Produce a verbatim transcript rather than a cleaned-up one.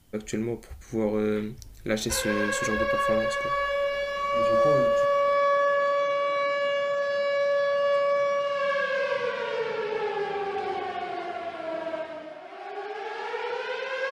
actuellement pour pouvoir euh, lâcher ce, ce genre de performance, quoi. Et du coup, tu...